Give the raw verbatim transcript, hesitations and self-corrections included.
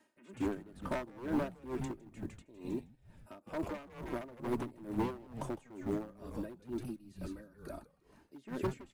steering. It's called We're Not Here to Entertain. Uh, punk rock, Ronald Reagan, and the Rural Culture War of nineteen eighties America. Is your interest